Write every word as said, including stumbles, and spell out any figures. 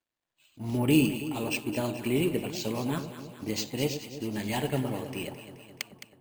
Morí a l'Hospital Clínic de Barcelona després d'una llarga malaltia.